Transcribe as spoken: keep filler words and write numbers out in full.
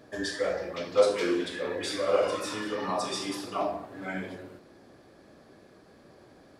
viss kārtībā. Tas pieļauts, ka visvairāk cits informācijas īsti nav.